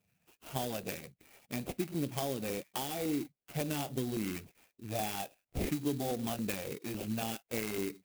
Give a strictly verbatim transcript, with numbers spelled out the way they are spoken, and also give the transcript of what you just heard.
holiday. And speaking of holiday, I cannot believe that Super Bowl Monday is not a